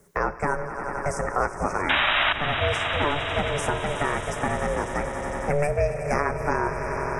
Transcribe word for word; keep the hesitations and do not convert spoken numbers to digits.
Outcome isn't off behind, but at least, you know, give them something back is better than nothing. And maybe you have, uh,